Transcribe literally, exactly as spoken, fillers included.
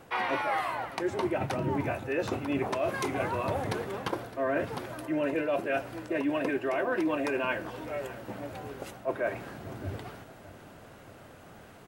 Okay, here's what we got, brother. We got this. You need a glove? You got a glove? All right. You want to hit it off that? Yeah, you want to hit a driver or do you want to hit an iron? Okay.